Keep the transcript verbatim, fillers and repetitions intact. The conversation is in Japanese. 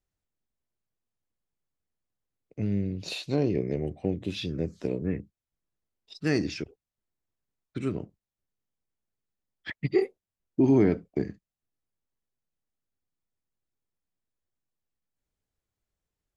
うん、しないよね。もうこの年になったらね。しないでしょ。するの？え、どうやって？